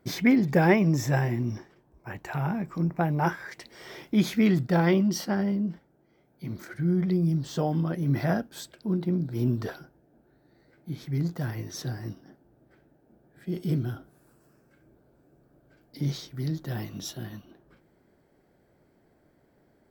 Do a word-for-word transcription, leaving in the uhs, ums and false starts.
Ich will dein sein, bei Tag und bei Nacht. Ich will dein sein, im Frühling, im Sommer, im Herbst und im Winter. Ich will dein sein, für immer. Ich will dein sein.